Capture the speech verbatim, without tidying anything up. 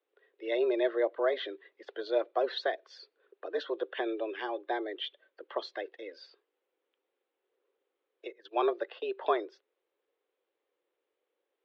The aim in every operation is to preserve both sets, but this will depend on how damaged the prostate is. It is one of the key points